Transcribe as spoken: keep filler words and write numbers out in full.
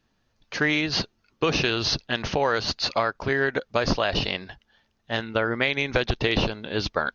Trees, bushes, and forests are cleared by slashing, and the remaining vegetation is burnt.